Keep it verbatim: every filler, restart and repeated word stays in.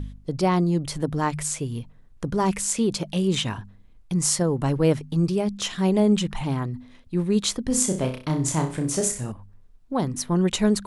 the Danube to the Black Sea, the Black Sea to Asia, and so by way of India, China, and Japan, you reach the Pacific and San Francisco, whence one returns